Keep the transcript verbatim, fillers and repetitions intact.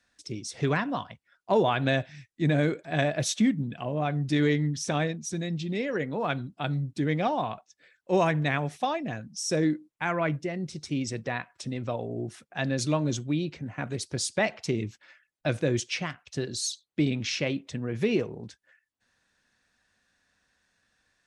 Who am I? Oh, I'm a, you know, a, a student. Oh, I'm doing science and engineering. Oh, I'm, I'm doing art. Oh, I'm now finance. So our identities adapt and evolve. And as long as we can have this perspective of those chapters being shaped and revealed,